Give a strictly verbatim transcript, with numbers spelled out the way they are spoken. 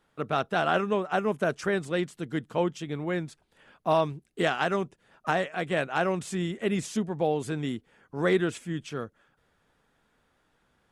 about that. I don't know. I don't know if that translates to good coaching and wins. Um, yeah, I don't. I again, I don't see any Super Bowls in the Raiders' future.